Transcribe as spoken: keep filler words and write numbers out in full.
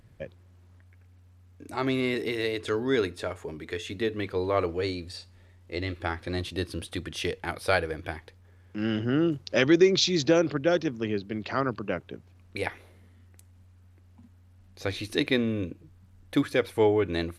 I mean, it, it, it's a really tough one because she did make a lot of waves in Impact, and then she did some stupid shit outside of Impact. Mm-hmm. Everything she's done productively has been counterproductive. Yeah. It's like she's taken two steps forward and then